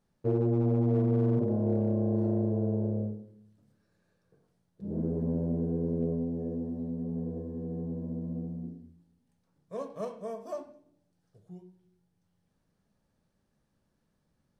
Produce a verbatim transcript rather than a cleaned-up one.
Hein, hein, hein, hein. Pourquoi?